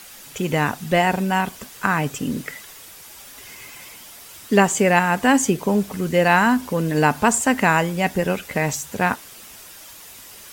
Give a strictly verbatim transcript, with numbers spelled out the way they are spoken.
diretti da Bernhard Haitink. La serata si concluderà con la passacaglia per orchestra